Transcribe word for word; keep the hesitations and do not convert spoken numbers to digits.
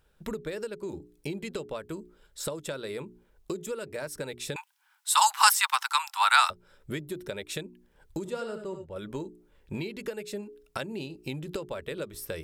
ఇప్పుడు పేదలకు ఇంటితో పాటు శౌచాలయం, ఉజ్వల గ్యాస్ కనెక్షన్, సౌభాస్య పథకం ద్వారా విద్యుత్ కనెక్షన్, ఉజాలాతో బల్బు, నీటి కనెక్షన్ అన్నీ ఇంటితో పాటే లభిస్తాయి.